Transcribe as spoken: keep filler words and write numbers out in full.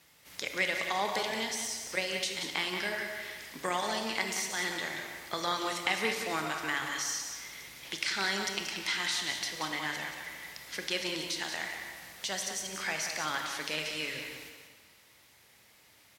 Get rid of all bitterness, rage, and anger, brawling and slander, along with every form of malice. Be kind and compassionate to one another, forgiving each other, just as in Christ God forgave you.